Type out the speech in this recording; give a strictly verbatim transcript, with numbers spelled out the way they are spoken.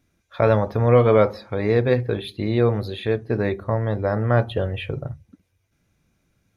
خدمات مراقبتهای بهداشتی آموزش ابتدایی کاملا مجانی شدن.